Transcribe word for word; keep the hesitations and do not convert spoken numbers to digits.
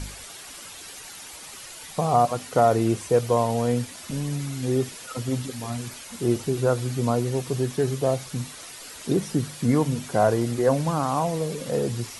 Fala, cara, esse é bom, hein? Hum, esse eu já vi demais. Esse eu já vi demais, eu vou poder te ajudar sim. Esse filme, cara, ele é uma aula é, de